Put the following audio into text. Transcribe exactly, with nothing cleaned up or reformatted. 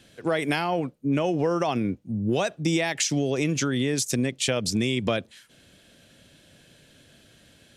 right now, no word on what the actual injury is to Nick Chubb's knee, but